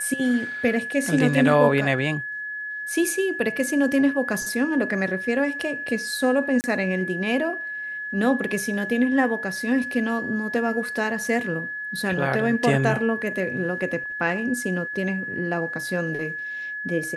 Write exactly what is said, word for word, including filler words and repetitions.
Sí, pero es que si El no tienes dinero viene voca... bien. Sí, sí, pero es que si no tienes vocación, a lo que me refiero es que, que solo pensar en el dinero, no, porque si no tienes la vocación es que no, no te va a gustar hacerlo. O sea, no te Claro, va a importar entiendo. lo que te, lo que te paguen si no tienes la vocación de, de